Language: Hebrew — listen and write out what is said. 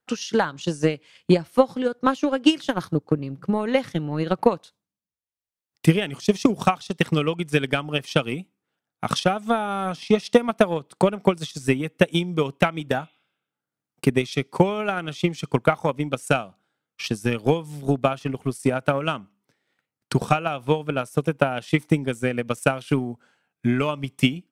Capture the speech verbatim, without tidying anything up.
תושלם, שזה יהפוך להיות משהו רגיל שאנחנו קונים, כמו לחם או ירקות. תראי, אני חושב שהוכח שטכנולוגית זה לגמרי אפשרי. עכשיו יש שתי מטרות. קודם כל זה שזה יהיה טעים באותה מידה, כדי שכל האנשים שכל כך אוהבים בשר, שזה רוב רובה של אוכלוסיית העולם, תוכל לעבור ולעשות את השיפטינג הזה לבשר שהוא לא אמיתי,